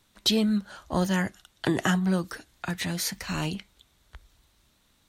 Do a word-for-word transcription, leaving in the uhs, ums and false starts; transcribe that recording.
Dim oedd ar yn amlwg ar draws y cae.